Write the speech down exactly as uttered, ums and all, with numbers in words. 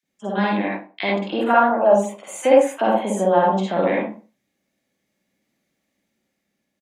a minor, and Ephron was the sixth of his eleven children.